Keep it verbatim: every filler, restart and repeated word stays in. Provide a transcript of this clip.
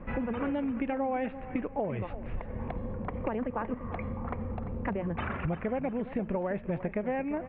Mano, vira oeste, vira oeste. quarenta e quatro. Caverna. Uma caverna, vou sempre a oeste desta caverna.